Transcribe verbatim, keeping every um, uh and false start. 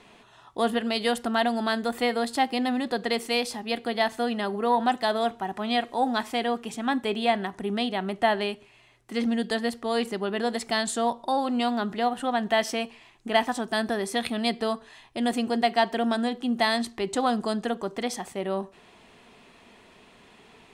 Os vermellos tomaron o mando cedo xa que no minuto trece Xavier Collazo inaugurou o marcador para poñer o un a cero que se mantería na primeira metade. Tres minutos despois de volver do descanso, o Unión ampliou a súa vantaxe grazas ao tanto de Sergio Neto e no cincuenta e catro Manuel Quintáns pechou o encontro co tres a cero.